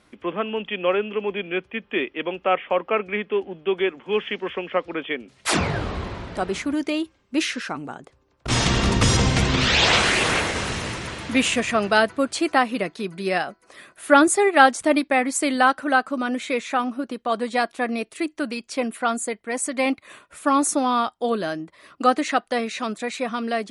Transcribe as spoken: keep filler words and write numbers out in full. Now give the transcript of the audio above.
প্রধানমন্ত্রী নরেন্দ্র মোদীর নেতৃত্বে এবং তার সরকার গৃহীত উদ্যোগের ভূয়সী প্রশংসা করেছেন। তবে শুরুতেই বিশ্ব সংবাদ। বিশ্ব সংবাদ পড়ছি তাহিরা কিবরিয়া। ফ্রান্সের রাজধানী প্যারিসের লাখো লাখো মানুষের সংহতি পদযাত্রার নেতৃত্ব দিচ্ছেন ফ্রান্সের প্রেসিডেন্ট ফ্রান্সোয়া ওলান্দ। গত সপ্তাহে সন্ত্রাসী হামলায়